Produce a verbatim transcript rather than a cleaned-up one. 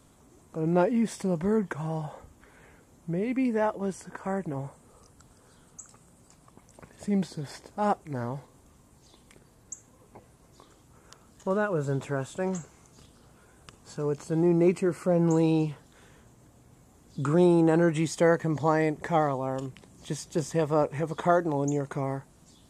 But I'm not used to the bird call. Maybe that was the cardinal. It seems to stop now. Well, that was interesting. So it's the new nature-friendly green Energy Star compliant car alarm. Just just have a have a cardinal in your car.